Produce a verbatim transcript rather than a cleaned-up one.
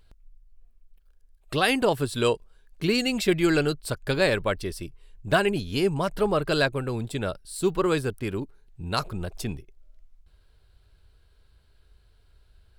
Client ఆఫీసులో cleaning షెడ్యూళ్లను చక్కగా ఏర్పాటు చేసి, దానిని ఏ మాత్రం మరకలు లేకుండా ఉంచిన సూపర్వైజర్ తీరు నాకు నచ్చింది.